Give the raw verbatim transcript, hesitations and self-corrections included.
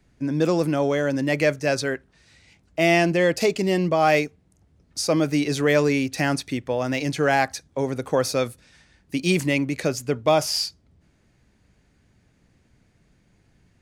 in the middle of nowhere in the Negev desert. And they're taken in by some of the Israeli townspeople, and they interact over the course of the evening because their bus